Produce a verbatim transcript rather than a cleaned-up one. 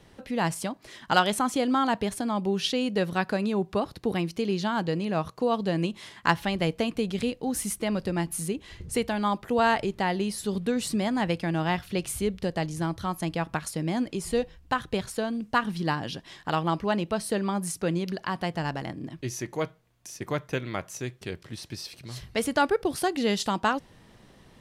population. Alors, essentiellement, la personne embauchée devra cogner aux portes pour inviter les gens à donner leurs coordonnées afin d'être intégrés au système automatisé. C'est un emploi étalé sur deux semaines avec un horaire flexible totalisant trente-cinq heures par semaine et ce, par personne, par village. Alors, l'emploi n'est pas seulement disponible à Tête-à-la-Baleine. Et c'est quoi, c'est quoi Telmatic plus spécifiquement? Bien, c'est un peu pour ça que je, je t'en parle.